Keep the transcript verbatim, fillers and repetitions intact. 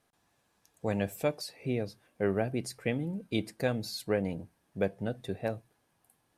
When a fox hears a rabbit screaming, it comes running, but not to help.